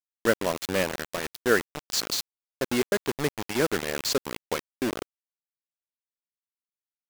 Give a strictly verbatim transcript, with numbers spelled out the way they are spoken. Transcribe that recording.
Renelong's manner by its very emphasis had the effect of making the other man suddenly quite cool.